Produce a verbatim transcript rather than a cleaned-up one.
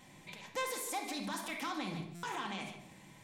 There's a sentry buster coming! Fire on it!